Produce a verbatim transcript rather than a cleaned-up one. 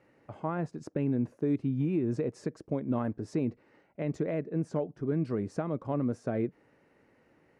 the highest it's been in thirty years at six point nine percent. And to add insult to injury, some economists say